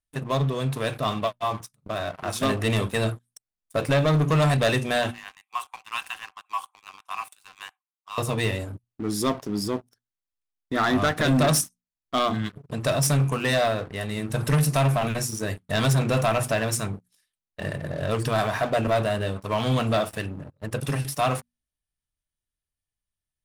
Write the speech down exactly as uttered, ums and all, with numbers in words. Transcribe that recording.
برضه وانتوا بعدتوا عن بعض بقى عشان بالظبط. الدنيا وكده. فتلاقي برضه كل واحد بقى ليه دماغ، يعني دماغكم دلوقتي غير ما دماغكم لما اتعرفتوا زمان. ده طبيعي يعني. بالظبط بالظبط. يعني ده اه طب انت كان. اصلا اه انت اصلا الكليه، يعني انت بتروح تتعرف على الناس ازاي؟ يعني مثلا ده اتعرفت عليه مثلا، آه، قلت بقى بحب اللي بعد اداوي. طب عموما بقى في ال... انت بتروح تتعرف